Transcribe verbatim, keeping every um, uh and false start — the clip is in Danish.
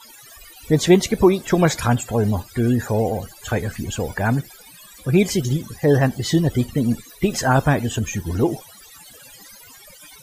Den svenske poet Thomas Tranströmer døde i foråret, treogfirs år gammel, og hele sit liv havde han ved siden af digtningen dels arbejdet som psykolog,